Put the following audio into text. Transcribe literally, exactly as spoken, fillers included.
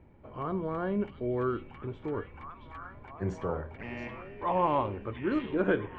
Online or in the store? In store. Wrong, but really good.